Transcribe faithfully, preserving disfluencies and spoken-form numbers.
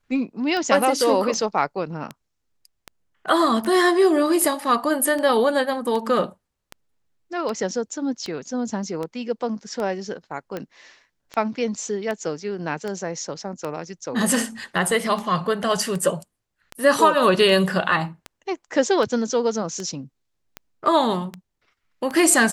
你没有想到外接说我会说出口。法棍哈？哦，对啊，没有人会讲法棍，真的，我问了那么多个。那我想说这么久这么长久，我第一个蹦出来就是法棍，方便吃，要走就拿着在手上走了就走了。拿着拿着一条法棍到处走，在画我面我觉得也很可爱。哎，可是我真的做过这种事情。哦，我可以想